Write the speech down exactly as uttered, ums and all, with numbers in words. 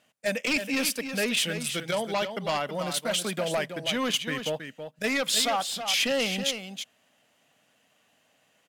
And atheistic, and atheistic nations, nations that don't that like don't the Bible, like and especially, and especially don't, don't like the Jewish, Jewish people, people, they have they sought to change